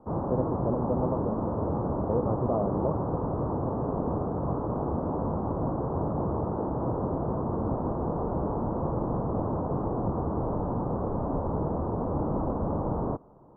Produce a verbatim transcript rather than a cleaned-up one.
شايف الكلام ده ان انا سايبها كده على الله.